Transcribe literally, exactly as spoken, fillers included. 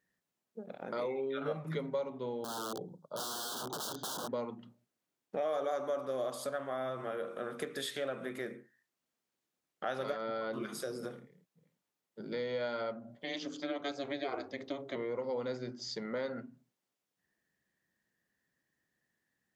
يعني او ممكن برضو برضو اه الواحد برضه الصراحة ما ما ركبتش خيل قبل كده، عايز اجرب آه الاحساس ده. اللي هي في شفت له كذا فيديو على التيك توك بيروحوا نزلة السمان.